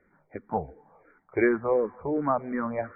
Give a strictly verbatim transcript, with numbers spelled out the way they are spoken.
했고, 그래서 수만 명의